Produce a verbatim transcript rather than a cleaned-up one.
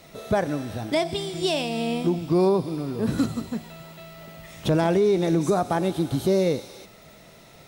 Bar nang pisan. Lah piye? Lungguh ngono lho. Jelali nek lungguh apane sing dhisik?